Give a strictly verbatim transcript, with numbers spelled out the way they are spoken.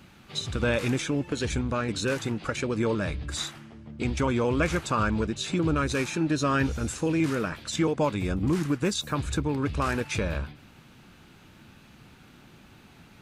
to their initial position by exerting pressure with your legs. Enjoy your leisure time with its humanization design and fully relax your body and mood with this comfortable recliner chair.